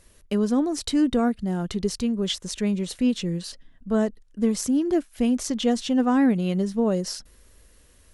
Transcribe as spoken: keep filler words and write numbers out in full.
It was almost too dark now to distinguish the stranger's features, but there seemed a faint suggestion of irony in his voice.